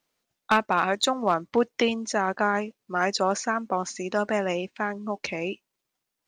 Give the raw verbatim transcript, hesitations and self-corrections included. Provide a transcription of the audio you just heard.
阿爸喺中環砵甸乍街買左三磅士多啤梨返屋企